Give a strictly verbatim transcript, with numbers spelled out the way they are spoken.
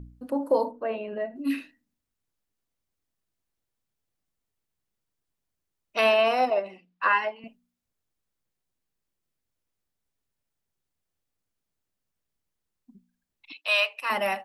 pro corpo ainda. É, ai, é, cara.